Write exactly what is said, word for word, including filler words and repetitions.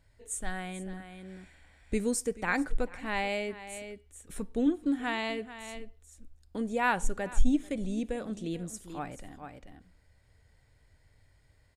sein, bewusste Dankbarkeit, Verbundenheit und ja, sogar tiefe Liebe und Lebensfreude.